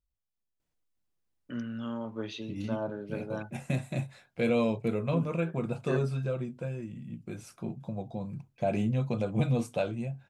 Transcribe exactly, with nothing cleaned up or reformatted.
No, pues sí, Sí, claro, es mejor. verdad. Pero, pero no, no recuerdas todo eso ya ahorita y, y pues co- como con cariño, con alguna nostalgia.